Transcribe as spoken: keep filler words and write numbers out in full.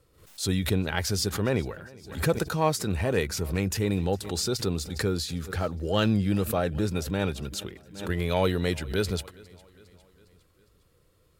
so you can access it from anywhere. You cut the cost and headaches of maintaining multiple systems because you've got one unified business management suite. It's bringing all your major business